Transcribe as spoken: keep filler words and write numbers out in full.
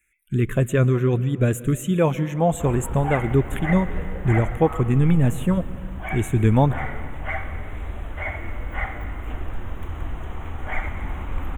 Les chrétiens d'aujourd'hui basent aussi leur jugement sur les standards doctrinaux de leur propre dénomination et se demandent